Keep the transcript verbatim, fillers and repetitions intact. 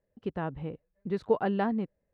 کتاب ہے جس کو اللہ نے